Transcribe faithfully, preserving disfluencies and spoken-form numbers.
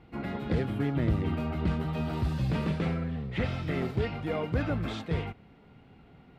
every May. Hit me with your rhythm stick.